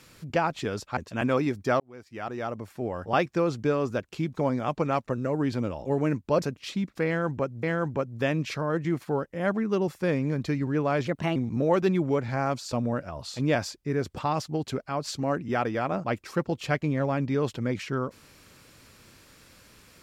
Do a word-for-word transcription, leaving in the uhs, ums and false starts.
gotchas. And I know you've dealt with yada yada before, like those bills that keep going up and up for no reason at all. Or when it's a cheap fare, but there, but then charge you for every little thing until you realize you're paying more than you would have somewhere else. And yes, it is possible to outsmart yada yada, like triple checking airline deals to make sure